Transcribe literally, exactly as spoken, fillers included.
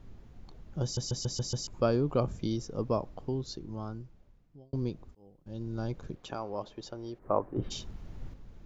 Biographies about Khun Sik Wan, Wong Mik Voh and Lai Kew Chai was recently published.